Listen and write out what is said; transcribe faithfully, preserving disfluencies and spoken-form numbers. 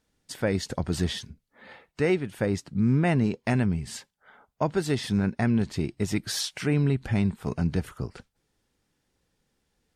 faced opposition. David faced many enemies. Opposition and enmity is extremely painful and difficult.